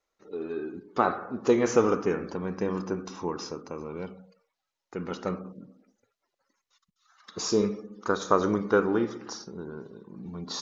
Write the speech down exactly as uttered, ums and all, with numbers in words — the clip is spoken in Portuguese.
Pá, tem essa vertente, também tem a vertente de força, estás a ver? Tem bastante. Sim, estás, fazes muito deadlift, eh, muito